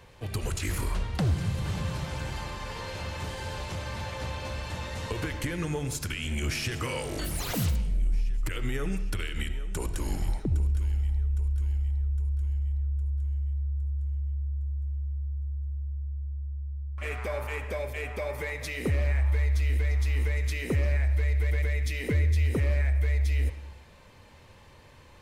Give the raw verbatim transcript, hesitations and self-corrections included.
Automotivo. O pequeno monstrinho chegou. Caminhão treme todo. Então, então, então vem de ré, vem de, vem de, vem de ré, vem, vem, vem de, vem de ré, vem de.